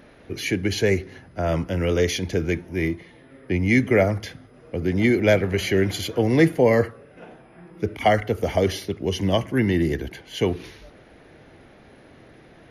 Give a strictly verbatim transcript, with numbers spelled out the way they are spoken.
should we say, um, in relation to the, the, the new grant or the new letter of assurance is only for the part of the house that was not remediated. So